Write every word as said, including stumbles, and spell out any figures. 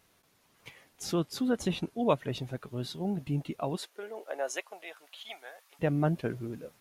Zur zusätzlichen Oberflächenvergrößerung dient die Ausbildung einer sekundären Kieme in der Mantelhöhle.